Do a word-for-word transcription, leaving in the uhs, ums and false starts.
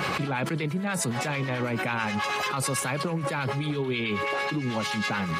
อีกหลายประเด็นที่น่าสนใจในรายการข่าวสดสายตรงจาก วี โอ เอ กรุงวอชิงตัน